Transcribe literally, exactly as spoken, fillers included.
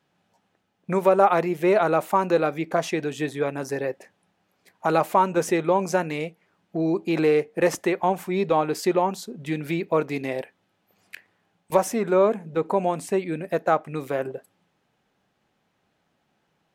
Nous voilà arrivés à la fin de la vie cachée de Jésus à Nazareth, à la fin de ces longues années où il est resté enfoui dans le silence d'une vie ordinaire. Voici l'heure de commencer une étape nouvelle.